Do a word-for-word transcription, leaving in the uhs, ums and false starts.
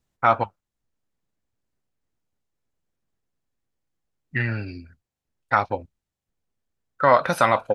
ครับผมอืมครับผมก็ถ้าสำหรับผม